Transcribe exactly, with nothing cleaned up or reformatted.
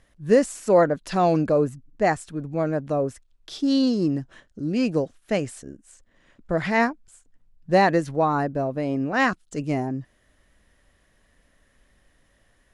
This sort of tone goes best with one of those keen legal faces. Perhaps that is why Belvane laughed again.